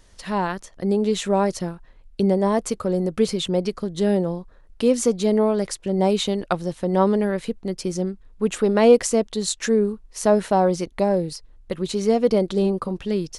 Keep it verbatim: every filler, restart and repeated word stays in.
Hart, an English writer, in an article in the British Medical Journal, gives a general explanation of the phenomena of hypnotism, which we may accept as true so far as it goes, but which is evidently incomplete.